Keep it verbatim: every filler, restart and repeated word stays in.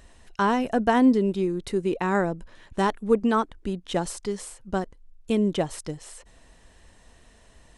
I abandoned you to the Arab. That would not be justice, but injustice.